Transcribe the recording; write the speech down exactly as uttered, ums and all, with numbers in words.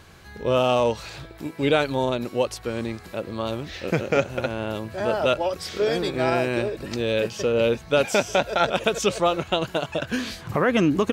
Well, we don't mind what's burning at the moment. um, ah, that, that, what's burning? Yeah, ah, good. Yeah, so that's that's the front runner. I reckon. Look